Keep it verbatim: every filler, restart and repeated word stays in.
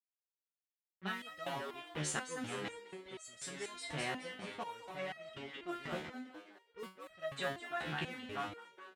Varje dag är satsningen precis kläder och barnkläder för att jobba med